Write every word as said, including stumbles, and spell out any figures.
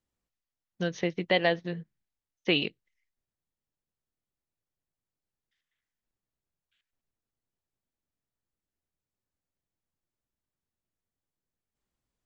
No sé si te las... Sí.